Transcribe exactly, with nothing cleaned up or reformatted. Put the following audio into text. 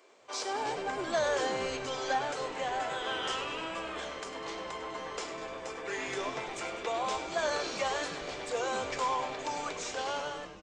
ฉันเลยก็แล้วกันประโยคที่บอกเลิกกันเธอคงพูดชัด